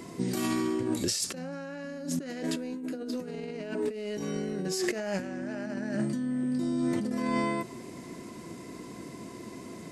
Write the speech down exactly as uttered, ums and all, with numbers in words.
The stars that twinkles way up in the sky.